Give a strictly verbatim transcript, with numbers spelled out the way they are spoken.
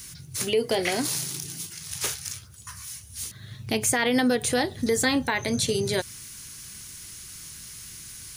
blue color. Next, saree number twelve, design pattern changer.